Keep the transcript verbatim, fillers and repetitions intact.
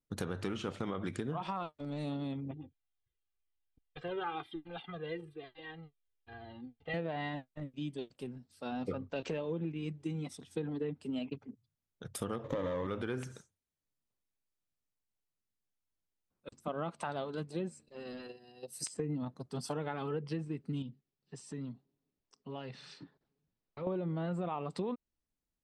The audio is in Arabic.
ما تابعتلوش افلام قبل كده؟ صراحة م- م- بتابع أفلام لأحمد عز يعني. آه، متابع يعني جديد كده ف... فأنت كده قول لي إيه الدنيا في الفيلم ده يمكن يعجبني. اتفرجت على اولاد رزق. اتفرجت على أولاد رزق آه، في السينما، كنت بتفرج على أولاد رزق اتنين في السينما لايف أول لما نزل على طول.